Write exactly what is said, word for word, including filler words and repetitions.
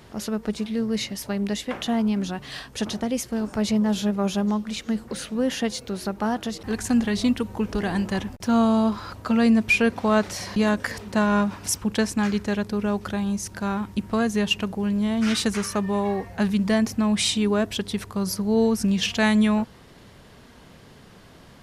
Osoby podzieliły się swoim doświadczeniem, że przeczytali swoją poezję na żywo, że mogliśmy ich usłyszeć, tu zobaczyć. Aleksandra Zińczuk, Kultura Enter. To kolejny przykład, jak ta współczesna literatura ukraińska i poezja szczególnie niesie ze sobą ewidentną siłę przeciwko złu, zniszczeniu.